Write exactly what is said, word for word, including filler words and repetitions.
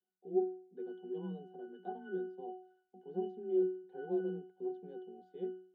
꼭 내가 존경하는 사람을 따라하면서 어 보상 심리와 결과라는 보상 심리와 동시에